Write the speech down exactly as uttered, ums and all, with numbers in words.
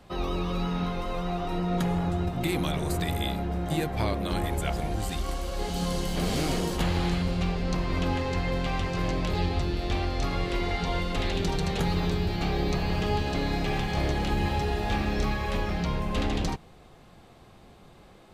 GEMALOS punkt de, Ihr Partner in Sachen Musik.